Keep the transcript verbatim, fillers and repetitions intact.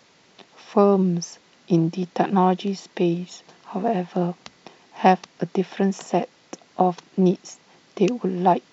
firms in the technology space however have A different set of needs they would like